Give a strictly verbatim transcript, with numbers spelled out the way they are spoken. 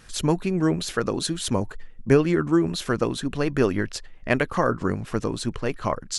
smoking rooms for those who smoke, billiard rooms for those who play billiards, and a card room for those who play cards.